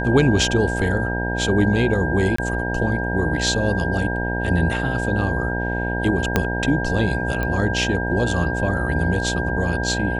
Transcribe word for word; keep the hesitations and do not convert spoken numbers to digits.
The wind was still fair, so we made our way for the point where we saw the light, and in half an hour it was but too plain that a large ship was on fire in the midst of the broad sea.